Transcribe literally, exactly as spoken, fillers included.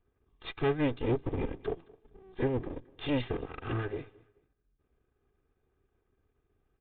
近づいてよく見ると、全部小さな穴で